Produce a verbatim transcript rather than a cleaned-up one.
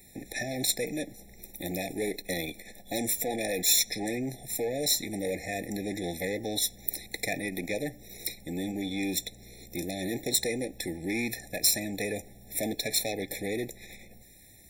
pound statement, and that wrote a unformatted string for us, even though it had individual variables concatenated together. And then we used the line input statement to read that same data from the text file we created